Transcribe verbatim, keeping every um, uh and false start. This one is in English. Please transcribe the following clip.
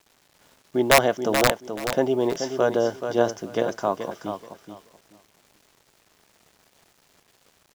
We now have to walk twenty minutes further just to get a cup of coffee.